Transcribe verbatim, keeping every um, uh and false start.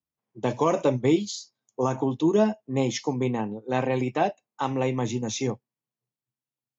D'acord amb ells, la cultura neix combinant la realitat amb la imaginació.